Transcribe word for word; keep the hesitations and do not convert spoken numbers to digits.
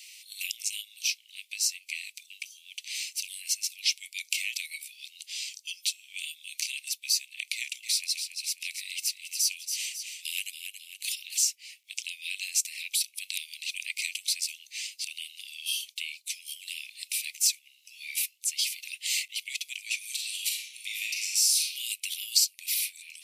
Langsam ist schon ein bisschen gelb und rot, sondern es ist auch spürbar kälter geworden. Und wir haben ein kleines bisschen Erkältungssaison, das merke ich zumindest so in meinem Umkreis. Mittlerweile ist der Herbst und Winter aber nicht nur Erkältungssaison, sondern auch die Corona-Infektionen häufen sich wieder. Ich möchte mit euch heute, wie wir dieses Sommer draußen befühlen